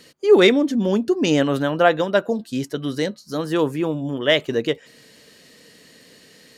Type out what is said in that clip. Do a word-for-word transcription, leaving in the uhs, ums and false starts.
E o Aemond muito menos, né? Um dragão da conquista, duzentos anos, e eu vi um moleque daqui...